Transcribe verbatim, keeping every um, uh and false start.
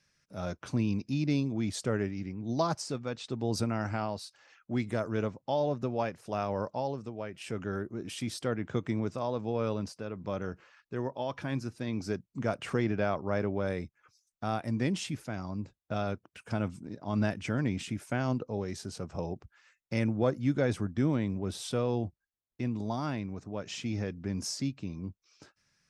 uh, clean eating. We started eating lots of vegetables in our house. We got rid of all of the white flour, all of the white sugar. She started cooking with olive oil instead of butter. There were all kinds of things that got traded out right away. Uh, and then she found, uh, kind of on that journey, she found Oasis of Hope. And what you guys were doing was so in line with what she had been seeking.